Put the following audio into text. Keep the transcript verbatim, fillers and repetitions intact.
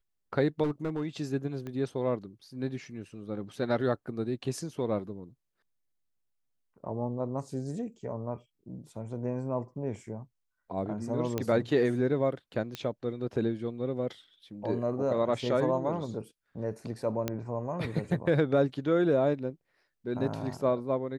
Kayıp Balık Memo'yu hiç izlediniz mi diye sorardım. Siz ne düşünüyorsunuz hani bu senaryo hakkında diye kesin sorardım onu. Ama onlar nasıl izleyecek ki? Onlar sonuçta denizin altında yaşıyor. Abi Yani sen bilmiyoruz ki oradasın. belki evleri var, kendi çaplarında televizyonları var. Şimdi o kadar Onlarda şey aşağıya falan var bilmiyoruz. mıdır? Netflix aboneliği falan var mıdır acaba? Belki de öyle aynen. Böyle Netflix Ha, tarzı